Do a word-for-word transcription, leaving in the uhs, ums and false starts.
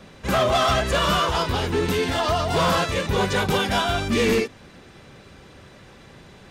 Hawataama dunia wake moja Bwana.